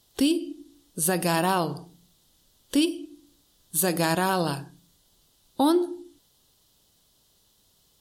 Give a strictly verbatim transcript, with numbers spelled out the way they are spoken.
Ты загорал. Ты загорала. Он